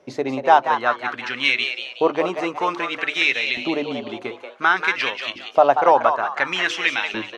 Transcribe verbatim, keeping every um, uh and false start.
di serenità tra gli altri prigionieri, organizza incontri di preghiera e letture bibliche, ma anche giochi, fa l'acrobata, cammina sulle mani.